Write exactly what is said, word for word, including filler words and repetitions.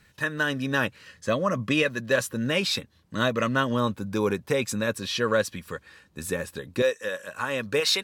ten ninety-nine. So I want to be at the destination, all right, but I'm not willing to do what it takes, and that's a sure recipe for disaster. Good, uh, high ambition,